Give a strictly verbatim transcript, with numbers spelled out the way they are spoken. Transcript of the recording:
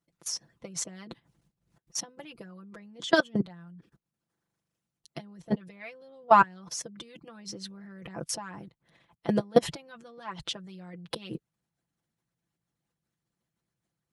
they said. "Somebody go and bring the children down." And within a very little while, subdued noises were heard outside, and the lifting of the latch of the yard gate.